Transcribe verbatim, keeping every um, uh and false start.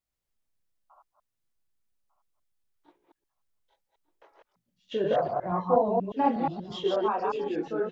是的，然后那你平时的话，就是比如说